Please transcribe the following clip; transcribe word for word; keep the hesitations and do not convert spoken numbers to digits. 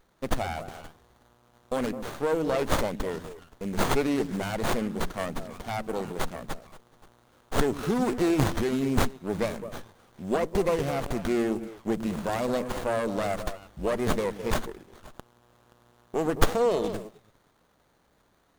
Attack on a pro-life center in the city of Madison, Wisconsin, capital of Wisconsin. So who is James Revenge? What do they have to do with the violent far left? What is their history? Well, we're told